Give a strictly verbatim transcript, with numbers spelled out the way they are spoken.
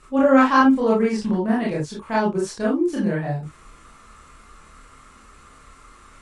What are a handful of reasonable men against a crowd with stones in their heads?